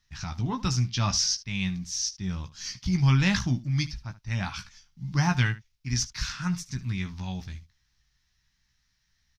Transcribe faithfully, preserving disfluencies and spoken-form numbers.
The world doesn't just stand still. Rather, it is constantly evolving.